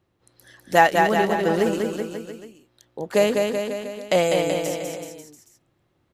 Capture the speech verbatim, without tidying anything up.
that, that you wouldn't even believe. Okay? And